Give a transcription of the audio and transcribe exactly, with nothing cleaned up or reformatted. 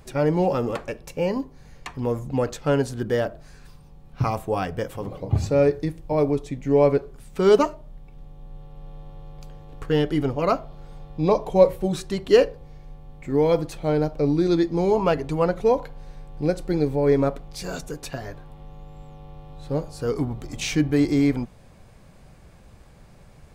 Turning more, I'm at ten, and my, my turn is at about halfway, about five o'clock. So if I was to drive it further, preamp even hotter, not quite full stick yet, drive the tone up a little bit more, make it to one o'clock, and let's bring the volume up just a tad. So, so it, will, it should be even.